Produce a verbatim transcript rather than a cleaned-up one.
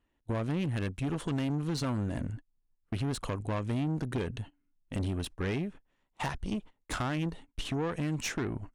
Gauvain had a beautiful name of his own then, for he was called Gauvain the Good, and he was brave, happy, kind, pure, and true.